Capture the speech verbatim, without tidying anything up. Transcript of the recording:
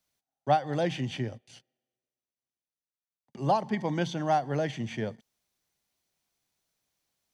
right relationships. A lot of people are missing right relationships.